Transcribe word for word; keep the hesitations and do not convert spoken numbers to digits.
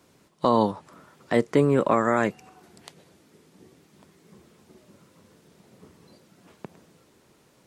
Oh, I think you are right.